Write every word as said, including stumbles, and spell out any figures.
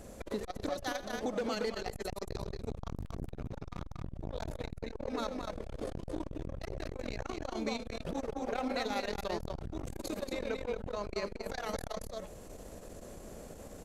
trop tard pour demander de l'assistance des pour la pour intervenir en Gambie pour, pour ramener la raison, pour soutenir le peuple gambien, pour faire en sorte